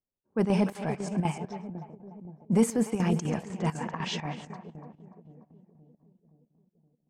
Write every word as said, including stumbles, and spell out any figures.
where they had first met. This was the idea of Stella Ashurst.